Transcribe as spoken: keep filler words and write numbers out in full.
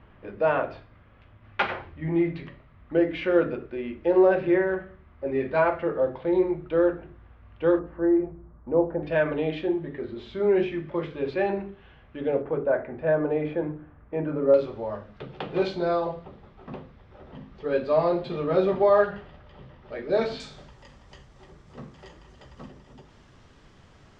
that you need to make sure that the inlet here and the adapter are clean, dirt, dirt-free, no contamination, because as soon as you push this in, you're going to put that contamination into the reservoir. This now threads on to the reservoir like this.